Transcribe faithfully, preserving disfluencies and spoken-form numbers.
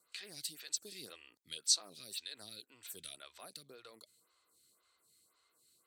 Kreativ inspirieren mit zahlreichen Inhalten für deine Weiterbildung